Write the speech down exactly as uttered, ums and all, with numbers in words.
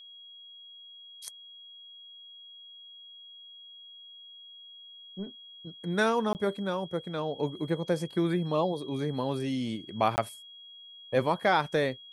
N- Não, não, pior que não, pior que não. O, o que acontece é que os irmãos, os irmãos e barra levam a carta, é.